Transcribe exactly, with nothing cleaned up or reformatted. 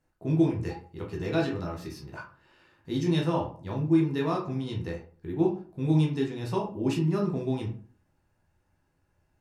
공공임대 이렇게 네 가지로 나눌 수 있습니다. 이 중에서 영구임대와 국민임대 그리고 공공임대 중에서 오십 년 공공임